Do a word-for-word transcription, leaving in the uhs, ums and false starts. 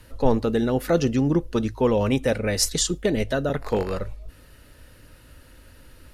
Racconta del naufragio di un gruppo di coloni terrestri sul pianeta Darkover.